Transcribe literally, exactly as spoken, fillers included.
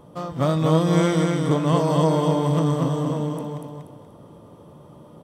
من گناه